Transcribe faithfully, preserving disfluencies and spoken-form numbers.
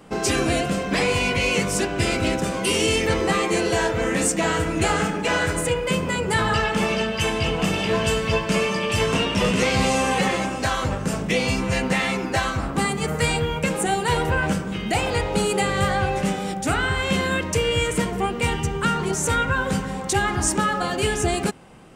Do it, maybe it's a big hit, even when your lover is gone, gone, gone. Sing ding ding dong. Ding ding dong, ding ding dong. When you think it's all over, they let me down. Dry your tears and forget all your sorrow. Try to smile while you say goodbye.